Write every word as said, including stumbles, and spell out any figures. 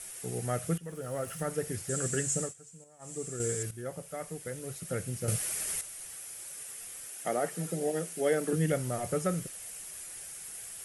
وما تكونش برضه يعني هو شوف واحد زي كريستيانو أربعين سنه وتحس ان هو عنده اللياقه بتاعته كانه لسه ثلاثين سنه. على عكس ممكن وايان روني لما اعتزل